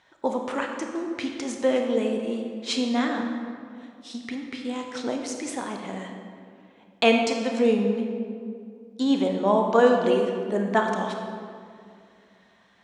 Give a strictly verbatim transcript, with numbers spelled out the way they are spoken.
of a practical Petersburg lady, she now, keeping Pierre close beside her, entered the room, even more boldly than that of